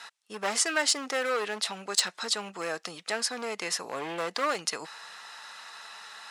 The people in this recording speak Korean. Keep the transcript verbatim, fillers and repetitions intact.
이 말씀하신 대로 이런 정보, 좌파 정보의 어떤 입장 선회에 대해서 원래도 인제